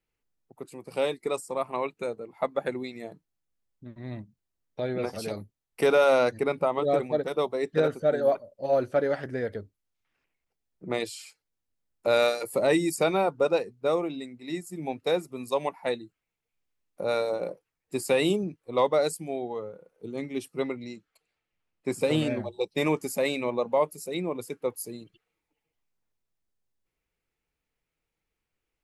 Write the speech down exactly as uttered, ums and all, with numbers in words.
ما كنتش متخيل كده الصراحة، انا قلت ده الحبة حلوين يعني. مم. طيب اسال ماشي. يلا. كده كده انت عملت كده الفرق ريمونتادا وبقيت كده الفرق تلاتة اتنين. وا- اه الفرق واحد ليا كده. ماشي. آه في أي سنة بدأ الدوري الإنجليزي الممتاز بنظامه الحالي؟ آه تسعين اللي هو بقى اسمه آه، الإنجليش بريمير ليج، تسعين تمام. ولا اتنين وتسعين ولا اربعة وتسعين ولا ستة وتسعين؟